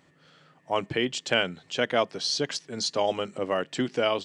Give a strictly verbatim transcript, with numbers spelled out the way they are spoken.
On page ten, check out the sixth installment of our two thousand